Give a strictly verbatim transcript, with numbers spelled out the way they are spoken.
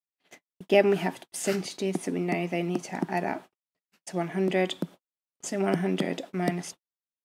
Again, we have percentages, so we know they need to add up to one hundred. So one hundred minus